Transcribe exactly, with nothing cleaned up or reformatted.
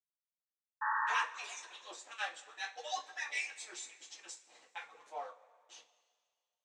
Happy are those times when that ultimate answer seems just out of our reach.